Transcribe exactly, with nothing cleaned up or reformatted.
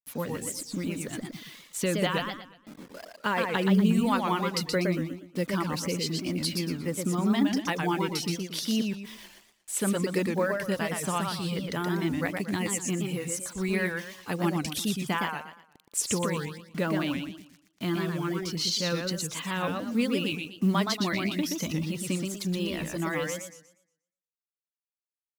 for this reason. So that I, I knew I wanted to bring the conversation into this moment. I wanted to keep some of the good work that I saw he had done and recognized in his career. I wanted to keep that story going. And I wanted to show just how really much more interesting he seems to me as an artist